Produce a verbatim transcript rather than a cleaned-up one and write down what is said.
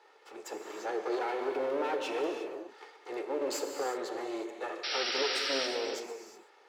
for me to breathe out. But yeah, I would imagine, and it wouldn't surprise me that over the next few years,